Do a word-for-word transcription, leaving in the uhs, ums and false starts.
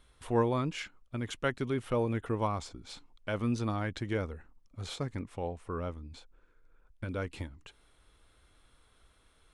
For lunch, unexpectedly fell into crevasses, Evans and I together, a second fall for Evans, and I camped.